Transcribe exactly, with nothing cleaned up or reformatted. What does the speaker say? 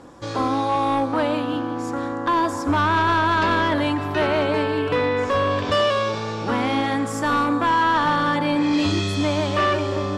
Always a smiling face when somebody needs me.